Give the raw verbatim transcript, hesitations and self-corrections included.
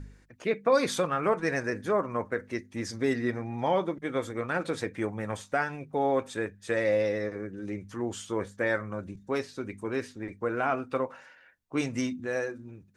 Che poi sono all'ordine del giorno perché ti svegli in un modo piuttosto che un altro, sei più o meno stanco, c'è c'è l'influsso esterno di questo, di questo, di quell'altro. Quindi eh,